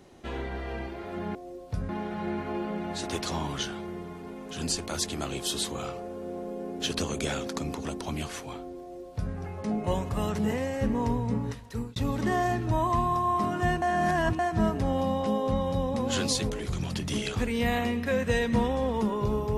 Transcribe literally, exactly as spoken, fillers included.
C'est étrange. Je ne sais pas ce qui m'arrive ce soir. Je te regarde comme pour la première fois. Encore des mots, toujours des mots, les mêmes mots. Je ne sais plus comment te dire. Rien que des mots.